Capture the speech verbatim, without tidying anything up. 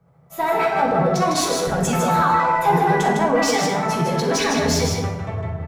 三，要懂得战术，投其所好，才可能转转为胜，取得主场优势。